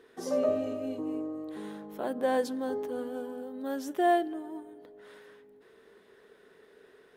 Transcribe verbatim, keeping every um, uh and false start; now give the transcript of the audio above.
Φαντάσματα μας δένουν